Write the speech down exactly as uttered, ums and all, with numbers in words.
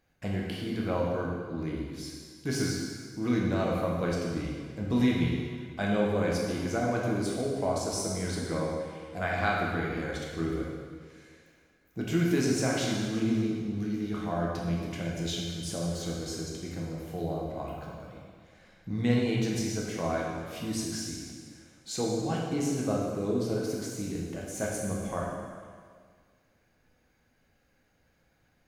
and your key developer leaves. This is really not a fun place to be. And believe me, I know what I speak, because I went through this whole process some years ago, and I have the gray hairs to prove it. The truth is, it's actually really, really hard to make the transition from selling services to becoming a full-on product company. Many agencies have tried, few succeed. So what is it about those that have succeeded that sets them apart?